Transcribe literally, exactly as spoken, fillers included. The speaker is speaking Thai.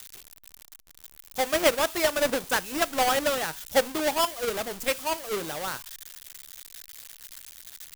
ผมไม่เห็นว่าเตียงมันจะถูกจัดเรียบร้อยเลยอ่ะผมดูห้องอื่นแล้วผมเช็คห้องอื่นแล้วอ่ะ